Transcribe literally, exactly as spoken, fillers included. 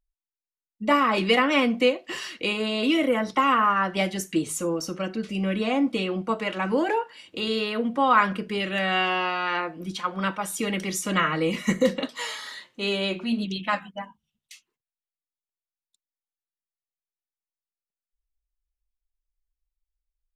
Dai, veramente? Ehm, io in realtà viaggio spesso, soprattutto in Oriente, un po' per lavoro e un po' anche per, eh, diciamo, una passione personale. E quindi mi capita.